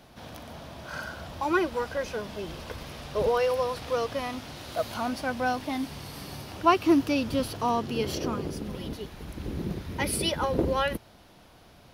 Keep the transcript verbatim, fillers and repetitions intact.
All my workers are weak. The oil well's broken, the pumps are broken. Why can't they just all be as strong as me? I see a lot of